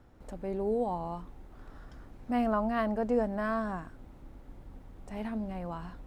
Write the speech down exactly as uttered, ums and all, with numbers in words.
จะไปรู้หรอแม่งแล้วงานก็เดือนหน้าจะให้ทำไงวะ